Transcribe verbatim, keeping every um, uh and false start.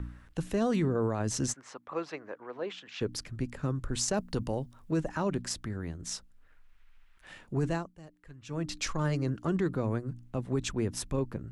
The failure arises in supposing that relationships can become perceptible without experience, without that conjoint trying and undergoing of which we have spoken.